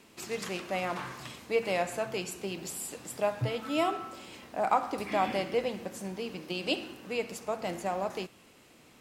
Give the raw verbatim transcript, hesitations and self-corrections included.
Virzītajām vietējās attīstības stratēģijām, aktivitātē deviņpadsmit divi divi vietas potenciāla attīstības.